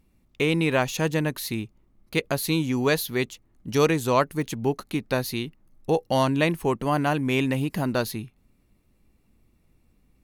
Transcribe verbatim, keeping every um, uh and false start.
ਇਹ ਨਿਰਾਸ਼ਾਜਨਕ ਸੀ ਕਿ ਅਸੀਂ ਯੂ ਐੱਸ ਵਿੱਚ ਜੋ ਰਿਜ਼ੋਰਟ ਵਿੱਚ ਬੁੱਕ ਕੀਤਾ ਸੀ ਉਹ ਔਨਲਾਈਨ ਫੋਟੋਆਂ ਨਾਲ ਮੇਲ ਨਹੀਂ ਖਾਂਦਾ ਸੀ।